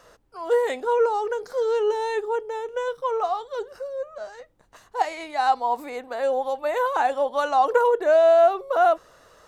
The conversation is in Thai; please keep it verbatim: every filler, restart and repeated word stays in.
หนูเห็นเขาร้องทั้งคืนเลยคนนั้นนะเขาร้องทั้งคืนเลยให้ยาหมอฟีนไปเขาก็ไม่หายเขาก็ร้องเท่าเดิม